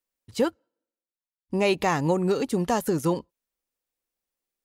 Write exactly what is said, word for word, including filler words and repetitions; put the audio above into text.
chức. Ngay cả ngôn ngữ chúng ta sử dụng